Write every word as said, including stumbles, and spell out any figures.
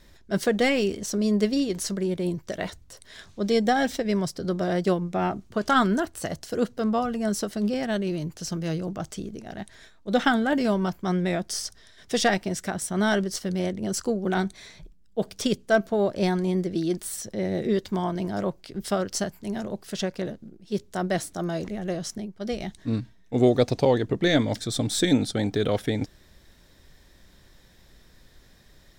Men för dig som individ så blir det inte rätt. Och det är därför vi måste då börja jobba på ett annat sätt. För uppenbarligen så fungerar det ju inte som vi har jobbat tidigare. Och då handlar det ju om att man möts, Försäkringskassan, Arbetsförmedlingen, skolan, och tittar på en individs eh, utmaningar och förutsättningar och försöker hitta bästa möjliga lösning på det. Mm. Och våga ta tag i problem också som syns och inte idag finns.